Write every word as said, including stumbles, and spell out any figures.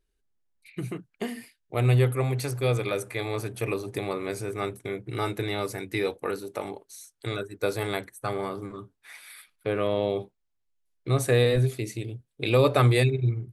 Bueno, yo creo muchas cosas de las que hemos hecho los últimos meses no han, ten- no han tenido sentido, por eso estamos en la situación en la que estamos, ¿no? Pero no sé, es difícil. Y luego también